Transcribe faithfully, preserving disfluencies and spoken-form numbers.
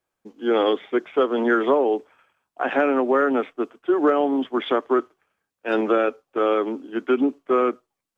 you know, six, seven years old, I had an awareness that the two realms were separate and that um, you didn't uh,